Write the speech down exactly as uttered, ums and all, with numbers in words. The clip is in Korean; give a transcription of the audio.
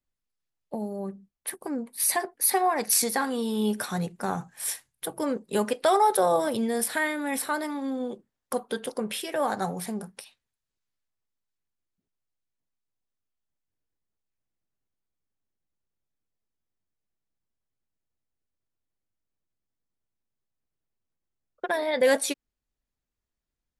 어, 조금 사, 생활에 지장이 가니까 조금 여기 떨어져 있는 삶을 사는 것도 조금 필요하다고 생각해. 그래, 내가 지금